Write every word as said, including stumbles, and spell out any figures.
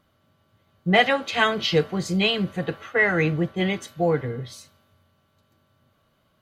Meadow Township was named for the prairie within its borders.